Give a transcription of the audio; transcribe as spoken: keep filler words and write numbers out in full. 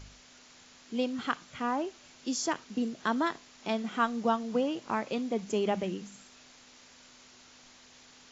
Lim Hak Tai, Ishak bin Ahmad, and Han Guangwei are in the database.